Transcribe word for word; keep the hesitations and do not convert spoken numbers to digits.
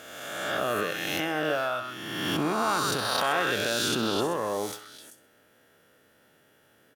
Uh, and uh, we want to buy the best in the world.